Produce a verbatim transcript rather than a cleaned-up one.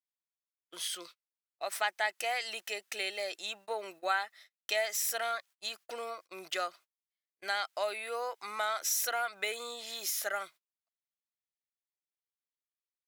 usu ofata like klele ibongwa ke sran iknu njo na oyo ma sran benyi sran